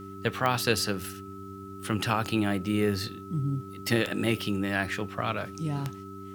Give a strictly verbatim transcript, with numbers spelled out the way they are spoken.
the process of from talking ideas mm-hmm. to making the actual product. Yeah.